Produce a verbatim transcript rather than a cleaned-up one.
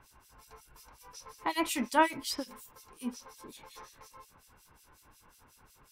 An extra dart.